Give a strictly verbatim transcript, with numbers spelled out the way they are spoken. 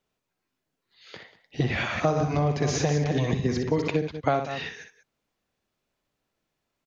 He had not a cent in his pocket, but